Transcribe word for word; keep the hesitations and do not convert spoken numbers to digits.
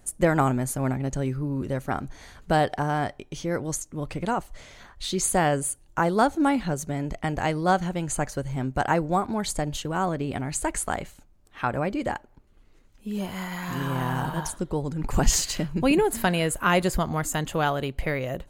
they're anonymous, so we're not going to tell you who they're from. But uh, here we'll we'll kick it off. She says, I love my husband and I love having sex with him, but I want more sensuality in our sex life. How do I do that? Yeah. Yeah, that's the golden question. Well, you know what's funny is I just want more sensuality, period.